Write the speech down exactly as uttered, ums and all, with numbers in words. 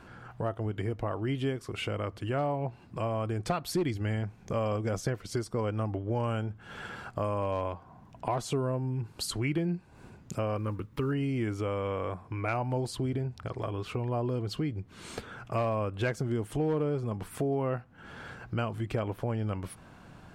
rocking with the Hip Hop Rejects, so shout out to y'all. Uh, then top cities, man. Uh, we got San Francisco at number one. Uh, Arserum, Sweden. Uh, number three is uh, Malmo, Sweden. Got a lot of showing a lot of love in Sweden. Uh, Jacksonville, Florida is number four. Mountain View, California, number